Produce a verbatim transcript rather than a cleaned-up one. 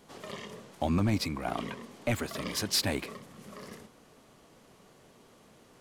On the mating ground, everything is at stake.